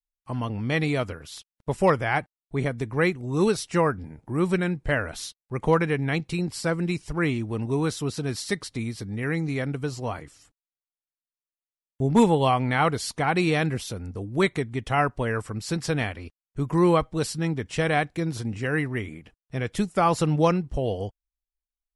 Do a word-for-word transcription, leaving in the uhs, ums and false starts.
among many others. Before that, we had the great Louis Jordan, Groovin' in Paris, recorded in nineteen seventy-three when Louis was in his sixties and nearing the end of his life. We'll move along now to Scotty Anderson, the wicked guitar player from Cincinnati, who grew up listening to Chet Atkins and Jerry Reed. In a two thousand one poll,